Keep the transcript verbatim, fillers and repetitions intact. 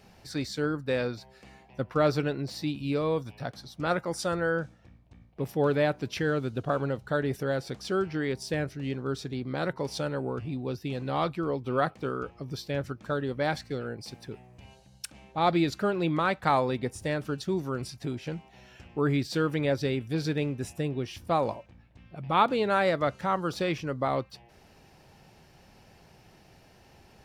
He served as the president and C E O of the Texas Medical Center. Before that, the chair of the Department of Cardiothoracic Surgery at Stanford University Medical Center, where he was the inaugural director of the Stanford Cardiovascular Institute. Bobby is currently my colleague at Stanford's Hoover Institution, where he's serving as a visiting distinguished fellow. Bobby and I have a conversation about